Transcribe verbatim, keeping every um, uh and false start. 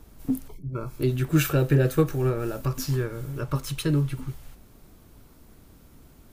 Voilà. Et du coup, je ferai appel à toi pour la, la, partie, euh, la partie piano, du coup.